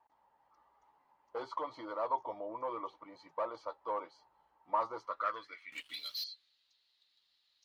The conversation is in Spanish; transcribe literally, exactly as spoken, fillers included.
Es considerado como uno de los principales actores más destacados de Filipinas.